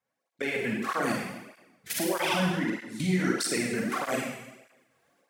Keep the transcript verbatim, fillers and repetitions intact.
They had been praying. four hundred years they had been praying.